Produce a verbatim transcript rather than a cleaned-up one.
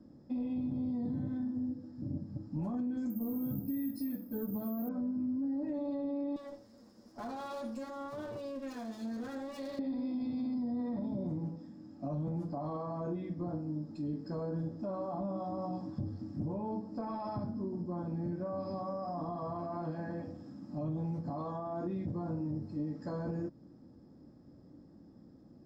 मन बुद्धि चित भरम में अज्ञानी रह रहे, अहंकारी बन के करता भोक्ता तू बन रहा है, अहंकारी बन के कर